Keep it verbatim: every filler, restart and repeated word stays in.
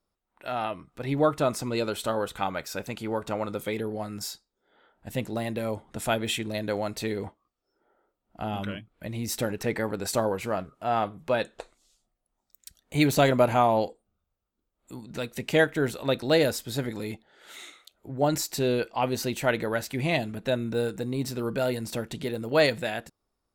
Um, but he worked on some of the other Star Wars comics. I think he worked on one of the Vader ones. I think Lando, the five-issue Lando one, too. Um, okay. And he's starting to take over the Star Wars run. Um, but he was talking about how, like, the characters, like Leia specifically, wants to obviously try to go rescue Han, but then the, the needs of the rebellion start to get in the way of that.